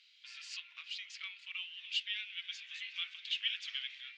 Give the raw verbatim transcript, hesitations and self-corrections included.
Es ist zum Abstiegskampf oder oben spielen. Wir müssen versuchen, einfach die Spiele zu gewinnen.